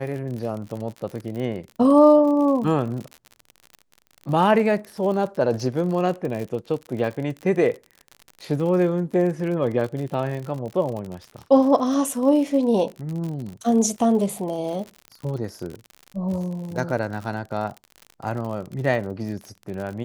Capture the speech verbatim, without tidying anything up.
えれるんじゃんと思った時にああ。うん、周りがそうなったら自分もなってないと、ちょっと逆に手で手動で運転するのは逆に大変かもとは思いました。おお、ああ、そういう風にうん。感じたんですね。そうです。おお。だからなかなか、あの、未来の技術っていうのは、み